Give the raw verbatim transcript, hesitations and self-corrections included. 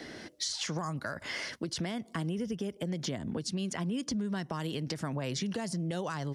stronger, which meant I needed to get in the gym, which means I needed to move my body in different ways. You guys know I